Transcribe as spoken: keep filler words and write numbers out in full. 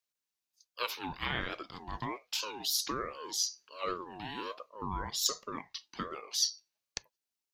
If you add another two stars, you'll need a recipient penis.